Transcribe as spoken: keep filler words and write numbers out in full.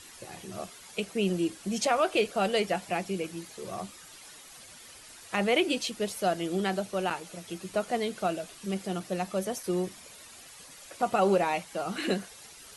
esterno. E quindi diciamo che il collo è già fragile di suo. Avere dieci persone, una dopo l'altra, che ti toccano il collo, che ti mettono quella cosa su, fa paura, ecco.